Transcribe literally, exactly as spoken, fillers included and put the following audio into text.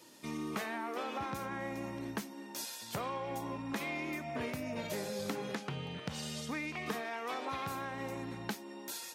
Caroline told me bleeding, sweet Caroline.